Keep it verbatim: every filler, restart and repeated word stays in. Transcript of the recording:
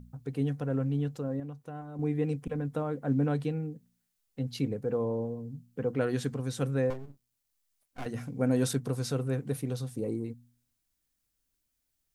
pequeños para los niños todavía no está muy bien implementado, al, al menos aquí en, en Chile, pero, pero claro, yo soy profesor de, ah, ya, bueno, yo soy profesor de, de filosofía y